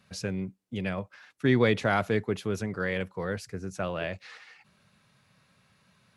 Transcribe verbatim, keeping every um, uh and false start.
and, you know, freeway traffic, which wasn't great, of course, because it's L A.